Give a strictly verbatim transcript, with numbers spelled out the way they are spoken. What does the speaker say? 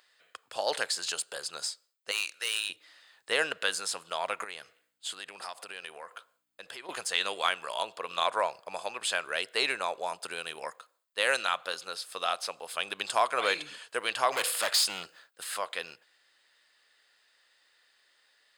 Politics is just business. They, they, they're in the business of not agreeing, so they don't have to do any work. And people can say, no, I'm wrong, but I'm not wrong. I'm one hundred percent right. They do not want to do any work. They're in that business for that simple thing. They've been talking about, they've been talking about fixing the fucking